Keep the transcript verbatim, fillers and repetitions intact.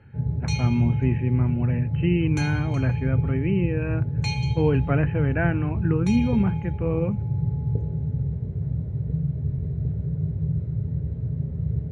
la famosísima muralla china, o la ciudad prohibida, o el Palacio de Verano. Lo digo más que todo